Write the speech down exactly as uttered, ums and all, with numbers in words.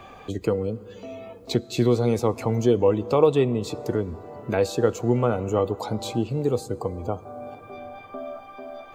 일 경우엔, 즉 지도상에서 경주에 멀리 떨어져 있는 일식들은 날씨가 조금만 안 좋아도 관측이 힘들었을 겁니다.